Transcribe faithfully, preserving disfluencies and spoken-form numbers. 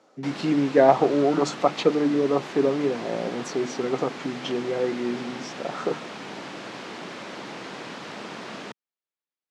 di chimica o uno spacciatore di metanfetamina, eh, penso che sia la cosa più geniale che esista.